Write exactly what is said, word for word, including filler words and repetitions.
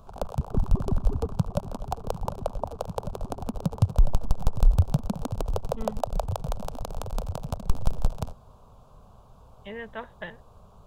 مم. ايه ده تحفة.